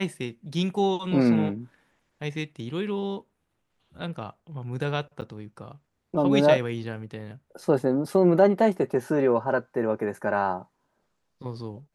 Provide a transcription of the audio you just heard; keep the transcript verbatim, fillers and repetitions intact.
制、銀行うのそのん。体制っていろいろ、なんか、まあ、無駄があったというか、まあ、省いちゃえ無駄、ばいいじゃんみたいな。そうですね。その無駄に対して手数料を払ってるわけですから、そうそう。